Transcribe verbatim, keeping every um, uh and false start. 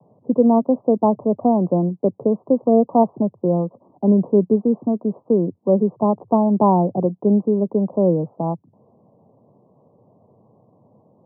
He did not go straight back to the Clarendon, but pierced his way across Smithfield and into a busy, smoky street, where he stopped by and by at a dingy-looking courier's shop.